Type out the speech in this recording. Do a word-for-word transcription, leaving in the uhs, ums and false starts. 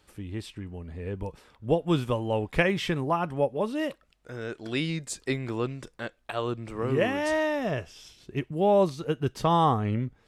for your history one here, but what was the location, lad? What was it? Uh, Leeds, England, at Elland Road. Yes, it was at the time